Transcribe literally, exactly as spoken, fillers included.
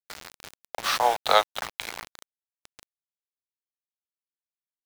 Ушел так другим.